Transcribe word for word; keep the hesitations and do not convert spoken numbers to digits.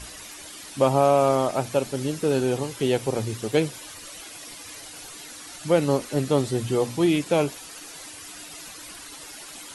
Vas a, a estar pendiente del error que ya corregiste, ¿ok? Bueno, entonces yo fui y tal.